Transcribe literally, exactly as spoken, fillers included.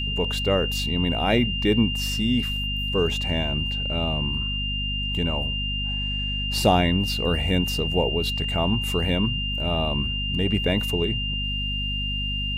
book starts. I mean, I didn't see firsthand, um, you know, signs or hints of what was to come for him. Um, maybe thankfully.